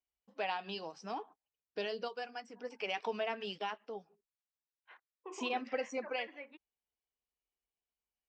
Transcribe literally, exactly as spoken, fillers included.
Superamigos, ¿no? Pero el Doberman siempre se quería comer a mi gato. Siempre, siempre.